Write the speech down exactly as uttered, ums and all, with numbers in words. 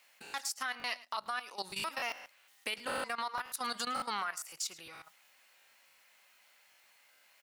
Kaç tane aday oluyor ve belli oylamalar sonucunda bunlar seçiliyor.